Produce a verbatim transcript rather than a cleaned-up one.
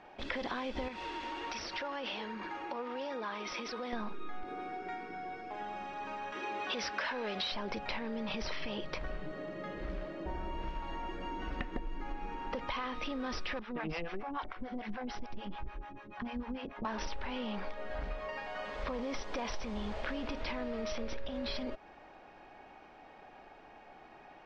It could either destroy him or realize his will. His courage shall determine his fate. The path he must traverse is fraught with adversity. I wait whilst praying. For this destiny predetermined since ancient